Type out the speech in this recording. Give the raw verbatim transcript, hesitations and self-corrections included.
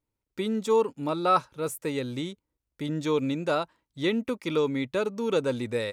ಪಿಂಜೋರ್ ಮಲ್ಲಾಹ್ ರಸ್ತೆಯಲ್ಲಿ ಪಿಂಜೋರ್ನಿಂದ ಎಂಟು ಕಿಲೋಮೀಟರ್ ದೂರದಲ್ಲಿದೆ.